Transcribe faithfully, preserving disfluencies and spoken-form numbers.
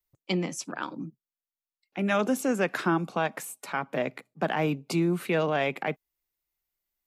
in this realm. I know this is a complex topic, but I do feel like I